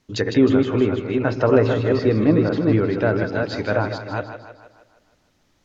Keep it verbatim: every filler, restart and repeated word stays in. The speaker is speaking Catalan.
Objectius a assolir. Estableix suficientment les prioritats a considerar.